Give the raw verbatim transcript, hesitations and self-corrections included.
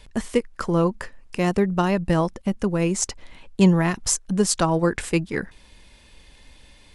A thick cloak, gathered by a belt at the waist, enwraps the stalwart figure.